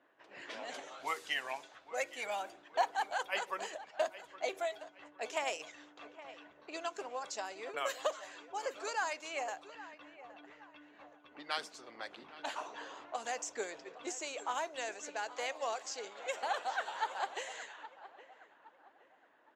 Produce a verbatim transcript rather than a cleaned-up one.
Work gear on. Work gear on. Apron. Apron. Apron. Okay. Okay. You're not going to watch, are you? No. What a good idea. Be nice to them, Maggie. Oh, that's good. You see, I'm nervous about them watching.